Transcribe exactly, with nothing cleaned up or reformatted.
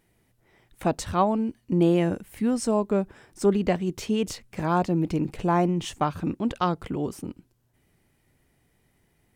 Vertrauen, Nähe, Fürsorge, Solidarität gerade mit den Kleinen, Schwachen und Arglosen.